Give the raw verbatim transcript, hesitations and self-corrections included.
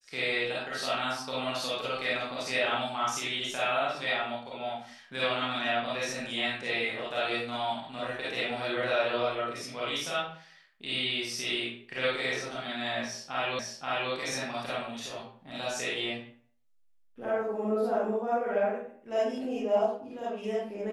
que las personas como nosotros que nos consideramos más civilizadas veamos como de una manera condescendiente o tal vez no, no respetemos el verdadero valor que simboliza. Y sí, creo que eso también es algo, es algo que se muestra mucho en la serie. Claro, como no sabemos valorar la dignidad y la vida ajena